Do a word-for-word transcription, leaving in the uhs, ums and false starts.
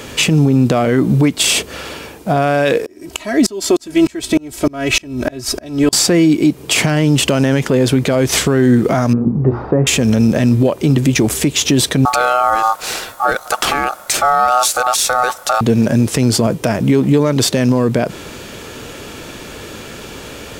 window, which uh, carries all sorts of interesting information, as and you'll see it change dynamically as we go through um, this session, and, and what individual fixtures can and, and things like that. You'll, you'll understand more about